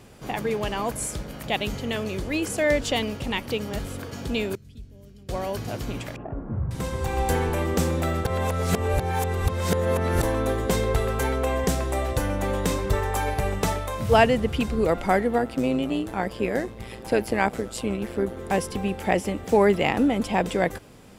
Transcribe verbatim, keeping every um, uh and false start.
Everyone else getting to know new research and connecting with new people in the world of nutrition. A lot of the people who are part of our community are here, so it's an opportunity for us to be present for them and to have direct